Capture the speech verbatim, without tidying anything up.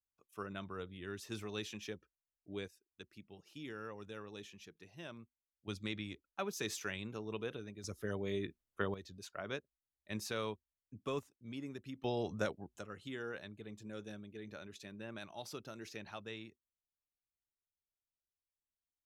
for a number of years. His relationship with the people here, or their relationship to him, was maybe, I would say, strained a little bit, I think is a fair way fair way to describe it. And so both meeting the people that were, that are here and getting to know them and getting to understand them, and also to understand how they